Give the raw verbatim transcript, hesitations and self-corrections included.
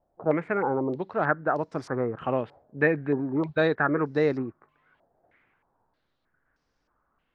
بكرة مثلًا أنا من بكرة هابدأ أبطّل سجاير خلاص، ده د اليوم ده تعمله بداية ليك.